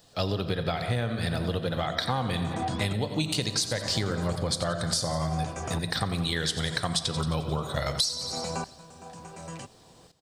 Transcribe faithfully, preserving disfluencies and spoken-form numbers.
a little bit about him and a little bit about Common and what we could expect here in Northwest Arkansas in the, in the coming years when it comes to remote work hubs.